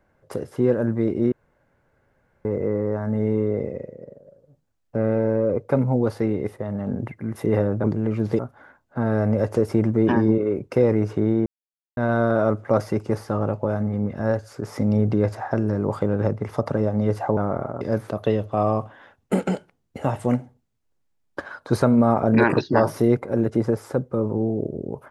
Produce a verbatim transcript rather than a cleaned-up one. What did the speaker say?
التأثير البيئي آه، يعني آه، كم هو سيء فعلا في هذا الجزء. آه، يعني التأثير مم. البيئي كارثي. آه، البلاستيك يستغرق يعني مئات السنين ليتحلل، وخلال هذه الفترة يعني يتحول إلى مئات دقيقة عفوا، تسمى نعم أسمع. الميكروبلاستيك التي تتسبب